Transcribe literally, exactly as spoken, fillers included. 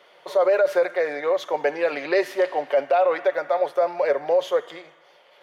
saber acerca de Dios, con venir a la iglesia, con cantar. Ahorita cantamos tan hermoso aquí.